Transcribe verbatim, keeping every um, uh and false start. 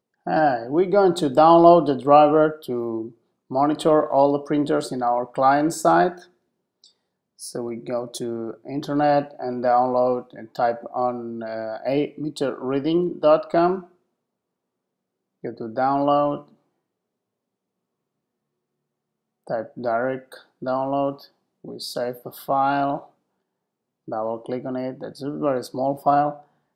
Hi, we're going to download the driver to monitor all the printers in our client site. So we go to internet and download and type on uh, a meter reading dot com. Go to download, type direct download, we save the file, double click on it. That's a very small file.